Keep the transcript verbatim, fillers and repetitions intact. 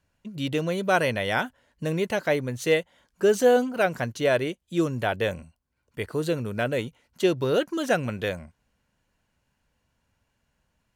दिदोमै बारायनाया नोंनि थाखाय मोनसे गोजों रांखान्थियारि इयुन दादों, बेखौ जों नुनानै जोबोद मोजां मोनदों।